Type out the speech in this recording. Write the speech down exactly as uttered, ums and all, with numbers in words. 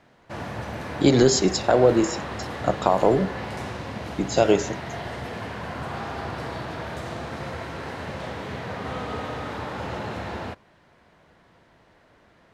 Iles yettḥawal itett, aqeṛṛu yettaɣ itett.